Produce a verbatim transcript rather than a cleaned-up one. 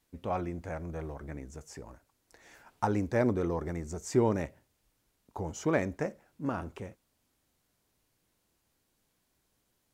all'interno dell'organizzazione. All'interno dell'organizzazione consulente, ma anche